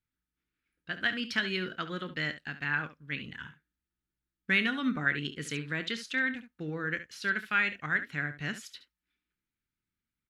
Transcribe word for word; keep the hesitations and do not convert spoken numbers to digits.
But let me tell you a little bit about Raina. Raina Lombardi is a registered board certified art therapist.